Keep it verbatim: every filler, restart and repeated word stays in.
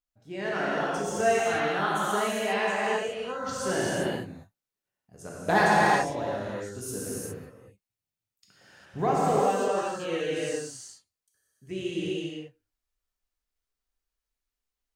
Again, I want to say I'm not saying as a person, as a basketball player specifically. Russell Westbrook is the